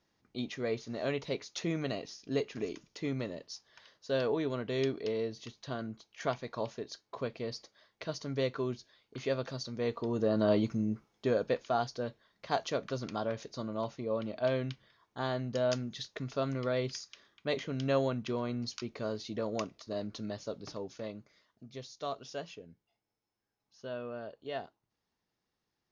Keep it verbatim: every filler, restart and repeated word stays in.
each race, and it only takes two minutes, literally two minutes. So all you want to do is just turn traffic off, it's quickest. Custom vehicles, if you have a custom vehicle, then uh, you can do it a bit faster. Catch up doesn't matter if it's on and off, you're on your own. And um, just confirm the race. Make sure no one joins because you don't want them to mess up this whole thing. And just start the session. So uh, yeah.